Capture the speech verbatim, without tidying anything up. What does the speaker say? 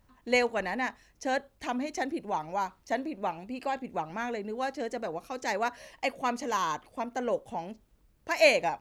เร็วกว่านั้นอ่ะเชิร์ชทำให้ฉันผิดหวังว่ะฉันผิดหวังพี่ก้อยผิดหวังมากเลยนึกว่าเชิร์ชจะแบบว่าเข้าใจว่าไอ้ความฉลาดความตลกของพระเอกอ่ะ